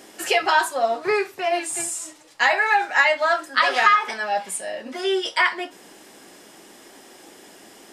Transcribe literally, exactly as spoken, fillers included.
It's Kim Possible. Rufus. I remember. I loved the I rap had, in the episode. They at Mc.